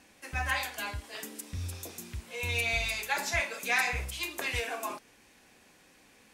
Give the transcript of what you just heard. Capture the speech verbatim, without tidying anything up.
Gadają nad tym. Dlaczego? Ja, kim byli Romowie?